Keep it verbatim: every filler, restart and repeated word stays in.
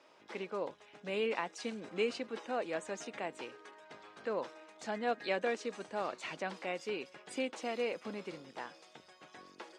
그리고 매일 아침 네 시부터 여섯 시까지, 또 저녁 여덟 시부터 자정까지 세 차례 보내드립니다.